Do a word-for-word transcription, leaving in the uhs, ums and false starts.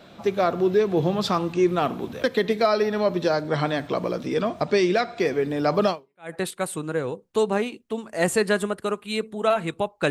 ආර්ථික අර්බුදය බොහොම සංකීර්ණ අර්බුදයක්. කෙටි කාලීනව අපි ජයග්‍රහණයක් ලබලා තියෙනවා. අපේ इलाके වෙන්නේ ලබන आर्टिस्ट का सुन रहे हो तो भाई तुम ऐसे जज मत करो कि ये पूरा हिप हॉप